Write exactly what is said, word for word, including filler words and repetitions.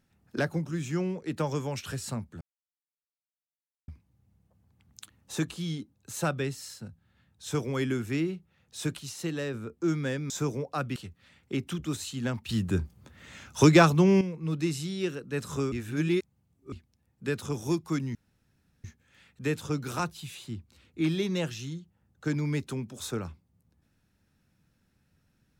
La conclusion est en revanche très simple. Ceux qui s'abaissent seront élevés, ceux qui s'élèvent eux-mêmes seront abaissés, et tout aussi limpide. Regardons nos désirs d'être révélés, d'être reconnus, d'être gratifiés, et l'énergie que nous mettons pour cela.